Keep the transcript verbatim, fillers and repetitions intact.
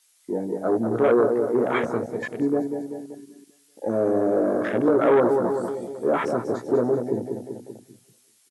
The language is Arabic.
يعني أو من رأيك إيه أحسن تشكيلة؟ آه خلينا الأول في مصر، إيه أحسن تشكيلة ممكن